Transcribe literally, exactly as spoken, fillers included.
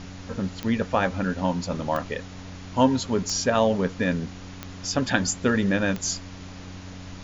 from three to five hundred homes on the market. Homes would sell within sometimes thirty minutes,